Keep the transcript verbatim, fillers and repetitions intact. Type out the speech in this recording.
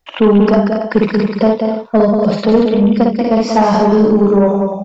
Туруйга кыргыттар олоппостору итинник кэппэтэр сааһылыы ууруоҕу